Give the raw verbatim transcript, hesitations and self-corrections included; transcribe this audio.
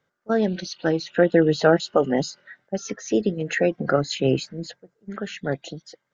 William displays further resourcefulness by succeeding in trade negotiations with English merchants.